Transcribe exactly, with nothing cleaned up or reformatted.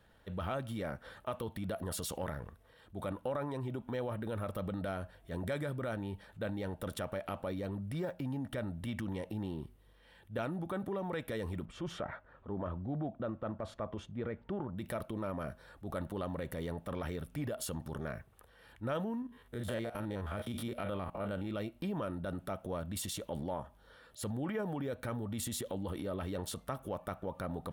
bahagia atau tidaknya seseorang. Bukan orang yang hidup mewah dengan harta benda, yang gagah berani, dan yang tercapai apa yang dia inginkan di dunia ini. Dan bukan pula mereka yang hidup susah, rumah gubuk dan tanpa status direktur di kartu nama. Bukan pula mereka yang terlahir tidak sempurna. Namun, kejayaan yang hakiki adalah pada nilai iman dan takwa di sisi Allah. Semulia-mulia kamu di sisi Allah ialah yang setakwa-takwa kamu kepada